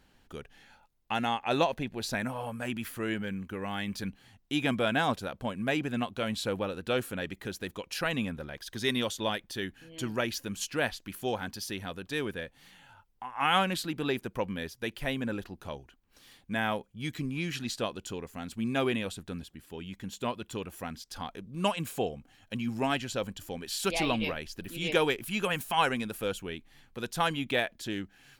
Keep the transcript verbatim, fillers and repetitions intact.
good. And uh, a lot of people were saying, oh, maybe Froome and Geraint and Egan Bernal to that point, maybe they're not going so well at the Dauphiné because they've got training in the legs, because Ineos like to, yeah. to race them stressed beforehand to see how they deal with it. I honestly believe the problem is they came in a little cold. Now, you can usually start the Tour de France. We know Ineos have done this before. You can start the Tour de France t- not in form, and you ride yourself into form. It's such yeah, a long race that if you, you go in, if you go in firing in the first week, by the time you get to